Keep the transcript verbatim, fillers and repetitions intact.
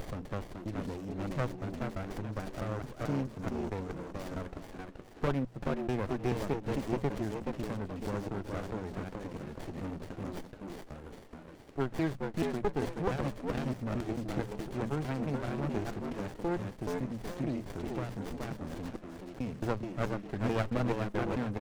Monday